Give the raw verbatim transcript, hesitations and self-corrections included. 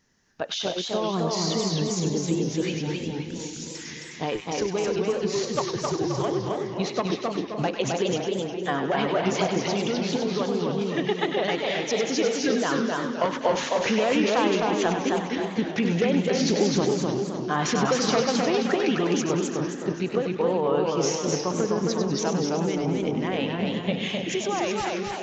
But Shaitan swims in the veins of humanity. Right. So when you're able to stop the Suzwan, you stop it by explaining uh, what, what is happening. So you don't Suzwan. Right. So this is a now of, of, of clarifying something to prevent a Suzwan. Uh, so because Shaitan very quickly whispers to people, oh, he's the Prophet is going to some woman at night. This is why.